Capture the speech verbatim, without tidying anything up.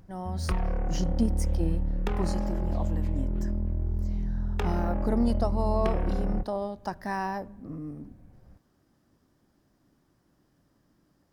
Vždycky pozitivně ovlivnit. Kromě toho jim to také